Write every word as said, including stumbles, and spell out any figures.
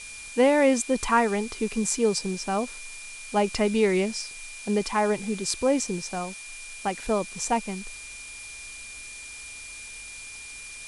There is the tyrant who conceals himself, like Tiberius, and the tyrant who displays himself, like Philip the Second.